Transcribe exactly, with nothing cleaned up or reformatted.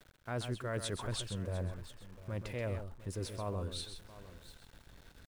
As regards your question, then, my tale is as follows.